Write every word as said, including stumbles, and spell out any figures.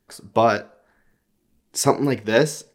but something like this,